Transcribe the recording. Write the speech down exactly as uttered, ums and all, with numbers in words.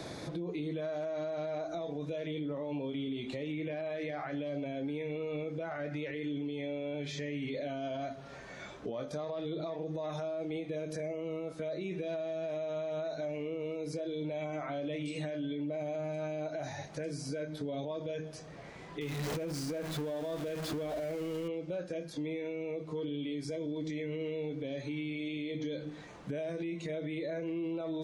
إلى أرذل العمر لكي لا يعلم من بعد علم شيئا وترى الأرض هامدة فإذا أنزلنا عليها الماء اهتزت وربت اهتزت وربت وأنبتت من كل زوج بهيج ذلك بأن